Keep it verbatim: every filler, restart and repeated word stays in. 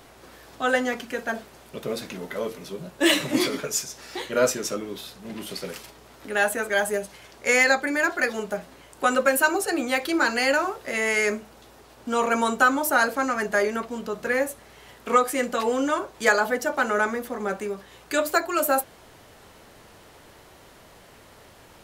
Hola Iñaki, ¿qué tal? No te has equivocado de persona. Muchas gracias. Gracias, saludos. Un gusto estar aquí. Gracias, gracias. Eh, la primera pregunta. Cuando pensamos en Iñaki Manero, eh, nos remontamos a Alfa noventa y uno punto tres, Rock ciento uno y a la fecha Panorama Informativo. ¿Qué obstáculos has